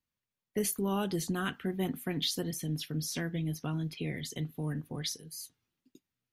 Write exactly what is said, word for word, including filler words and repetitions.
This law does not prevent French citizens from serving as volunteers in foreign forces.